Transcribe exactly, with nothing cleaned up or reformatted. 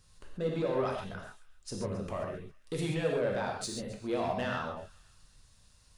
Maybe all right enough, said one of the party. If you know whereabouts in it we are now.